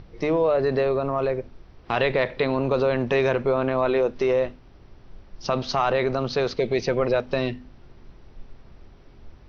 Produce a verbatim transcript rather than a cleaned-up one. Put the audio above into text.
थी वो अजय देवगन वाले, हर एक एक्टिंग उनको जो एंट्री घर पे होने वाली होती है, सब सारे एकदम से उसके पीछे पड़ जाते हैं।